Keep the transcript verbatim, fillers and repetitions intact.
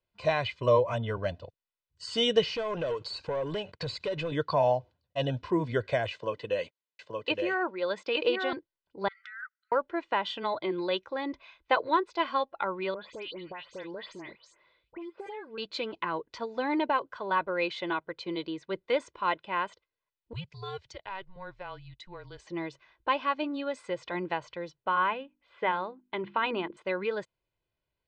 cash flow on your rental. See the show notes for a link to schedule your call and improve your cash flow today. Flow today. If you're a real estate agent, lender, or professional in Lakeland that wants to help our real estate investor listeners, consider reaching out to learn about collaboration opportunities with this podcast. We'd love to add more value to our listeners by having you assist our investors buy, sell, and finance their real estate.